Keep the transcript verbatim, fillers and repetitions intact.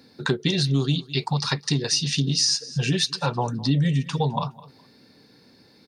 que Pillsbury ait contracté la syphilis juste avant le début du tournoi.